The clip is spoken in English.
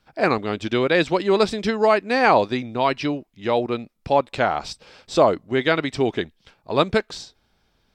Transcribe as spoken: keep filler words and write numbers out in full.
And I'm going to do it as what you are listening to right now, the Nigel Yalden podcast. So we're going to be talking Olympics,